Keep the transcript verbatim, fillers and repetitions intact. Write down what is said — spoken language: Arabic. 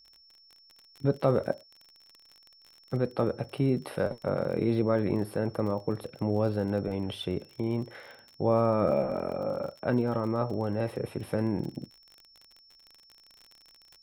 بالطبع. بالطبع أكيد، فيجب على الإنسان كما قلت الموازنة بين الشيئين، وأن يرى ما هو نافع في الفن.